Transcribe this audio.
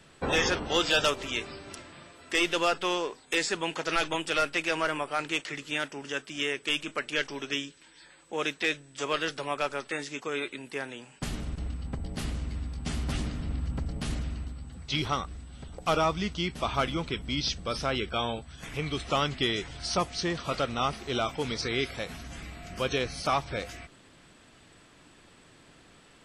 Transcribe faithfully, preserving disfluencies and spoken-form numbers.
दहशत बहुत ज्यादा होती है। कई दफा तो ऐसे बम खतरनाक बम चलाते कि हमारे मकान की खिड़कियां टूट जाती है, कई की पट्टियां टूट गई और इतने जबरदस्त धमाका करते हैं इसकी कोई इंतहा नहीं। जी हाँ, अरावली की पहाड़ियों के बीच बसा ये गांव हिंदुस्तान के सबसे खतरनाक इलाकों में से एक है। वजह साफ है,